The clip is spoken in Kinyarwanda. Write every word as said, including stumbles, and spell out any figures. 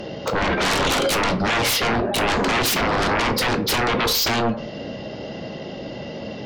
Correlation, immigration, immigration related to genocide.